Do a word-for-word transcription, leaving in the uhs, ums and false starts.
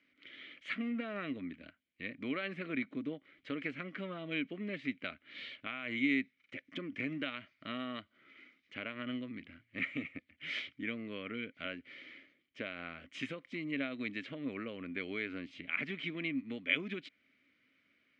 상당한 겁니다. 예? 노란색을 입고도 저렇게 상큼함을 뽐낼 수 있다. 아, 이게 좀 된다. 아, 자랑하는 겁니다. 이런 거를 알아. 자, 지석진이라고 이제 처음에 올라오는데 오해선 씨 아주 기분이 뭐 매우 좋지.